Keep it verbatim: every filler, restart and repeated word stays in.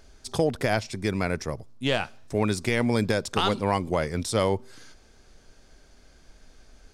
It's cold cash to get him out of trouble. Yeah. For when his gambling debts go, went the wrong way. And so